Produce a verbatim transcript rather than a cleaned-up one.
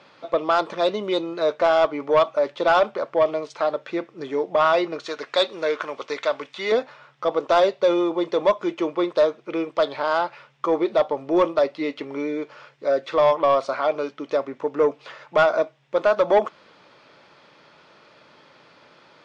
ประมาณไงนี่มีการวิวัฒน์จานเปรียบปนในสถานพิบนโยบายในเศรษฐกิจในขนมปฏิกัมพูชีก็เป็นไตtừวิ่งtừมกคือจุ่มวิ่งแต่เรื่องปัญหาโควิดดับผมบ้วนได้เจียจุ่มงือชลองรอสหายในตัวแทนพิภพโลกบางเป็นไตตะบง